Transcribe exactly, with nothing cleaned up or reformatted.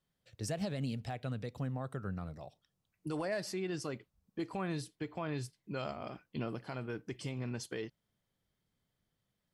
Does that have any impact on the Bitcoin market or none at all? The way I see it is like Bitcoin is Bitcoin is the, you know, the kind of the, the king in the space.